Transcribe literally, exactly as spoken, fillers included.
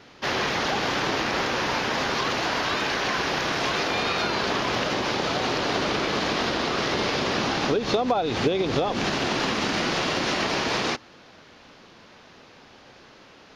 At least somebody's digging something.